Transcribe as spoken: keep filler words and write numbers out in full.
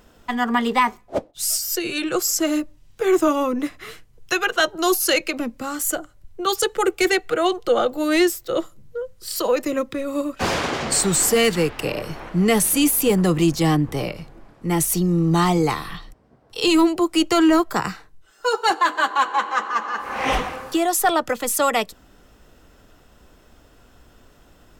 La normalidad. Sí, lo sé. Perdón. De verdad no sé qué me pasa. No sé por qué de pronto hago esto. Soy de lo peor. Sucede que nací siendo brillante. Nací mala. Y un poquito loca. Quiero ser la profesora.